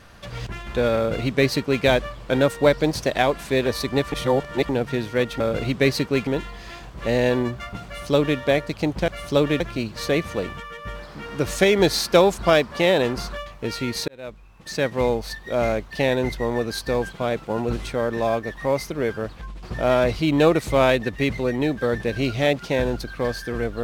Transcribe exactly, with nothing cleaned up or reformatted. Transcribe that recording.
Uh, he basically got enough weapons to outfit a significant portion of his regiment. Uh, he basically and floated back to Kentucky, floated Kentucky safely. The famous stovepipe cannons is he set up several uh, cannons, one with a stovepipe, one with a charred log across the river. Uh, he notified the people in Newburgh that he had cannons across the river.